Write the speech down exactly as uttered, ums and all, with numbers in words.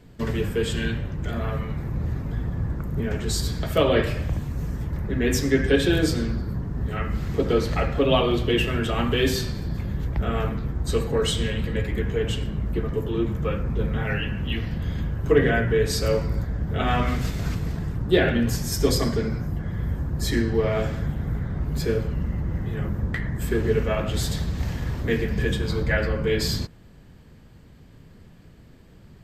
I want to be efficient. Um, you know, just I felt like we made some good pitches, and you know, I put those. I put a lot of those base runners on base. Um, so of course, you know, you can make a good pitch and give up a bloop, but it doesn't matter. You, you put a guy on base. So um, yeah, I mean, it's still something to uh, to you know feel good about, just making pitches with guys on base.